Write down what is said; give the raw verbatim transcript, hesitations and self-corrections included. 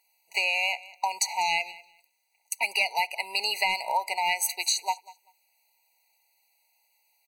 there on time and get like a minivan organised, which like